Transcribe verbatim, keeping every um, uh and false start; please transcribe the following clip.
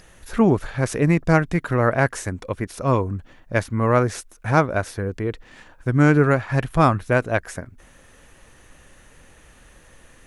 Truth has any particular accent of its own, as moralists have asserted, the murderer had found that accent.